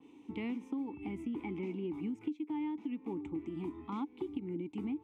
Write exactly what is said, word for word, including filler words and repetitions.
डेढ़ सौ ऐसी एल्डरली अब्यूज की शिकायत रिपोर्ट होती हैं। आपकी कम्युनिटी में